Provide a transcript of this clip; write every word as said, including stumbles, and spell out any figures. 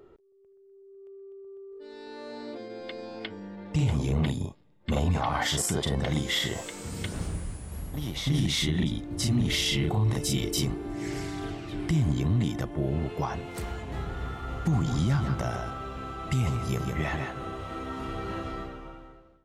电影里每秒二十四帧的历史，历史历史里经历时光的结晶，电影里的博物馆，不一样的电影院。